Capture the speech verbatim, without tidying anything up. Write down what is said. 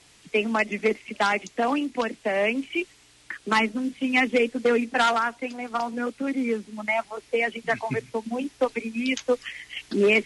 que tem uma diversidade tão importante, mas não tinha jeito de eu ir para lá sem levar o meu turismo, né? Você, a gente já conversou muito sobre isso, e esse